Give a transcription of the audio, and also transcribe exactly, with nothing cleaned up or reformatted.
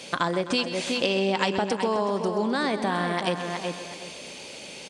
aldetik, aipatuko duguna eta